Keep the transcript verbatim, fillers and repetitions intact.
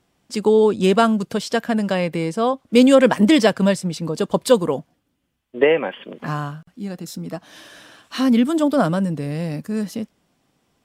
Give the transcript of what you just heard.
지고 예방부터 시작하는가에 대해서 매뉴얼을 만들자 그 말씀이신 거죠? 법적으로. 네, 맞습니다. 아, 이해가 됐습니다. 한 일 분 정도 남았는데 그 이제